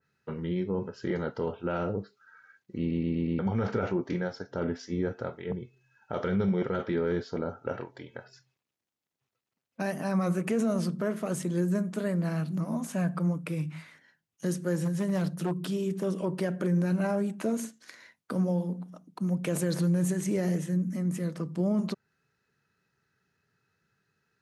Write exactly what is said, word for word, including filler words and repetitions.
conmigo, me siguen a todos lados y tenemos nuestras rutinas establecidas también y aprenden muy rápido eso, las, las rutinas. A- Además de que son súper fáciles de entrenar, ¿no? O sea, como que les puedes enseñar truquitos o que aprendan hábitos, como, como que hacer sus necesidades en, en cierto punto.